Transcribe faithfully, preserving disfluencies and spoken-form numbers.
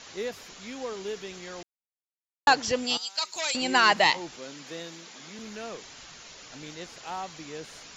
Также мне никакой не надо.